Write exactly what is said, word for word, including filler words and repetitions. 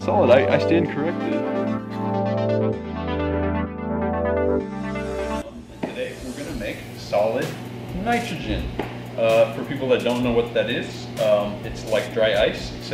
Solid, I, I stand corrected. Today we're going to make solid nitrogen. Uh, for people that don't know what that is, um, it's like dry ice.